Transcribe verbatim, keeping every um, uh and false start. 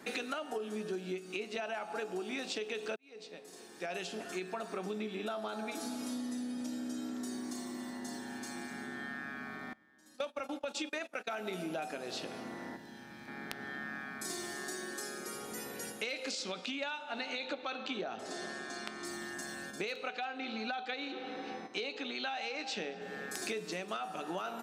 કે ન બોલવી જોઈએ એ જ્યારે આપણે બોલીએ છીએ કે કરીએ છીએ ત્યારે શું એ પણ પ્રભુની લીલા માનવી? તો પ્રભુ પછી બે પ્રકારની લીલા કરે છે, એક સ્વકીયા અને એક પરકીયા. બે પ્રકારની લીલા કઈ? એક લીલા એ છે કે જેમાં ભગવાન